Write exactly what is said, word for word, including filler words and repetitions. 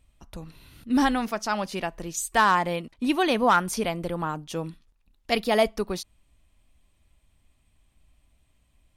Ma non facciamoci rattristare, gli volevo anzi rendere omaggio. Per chi ha letto questo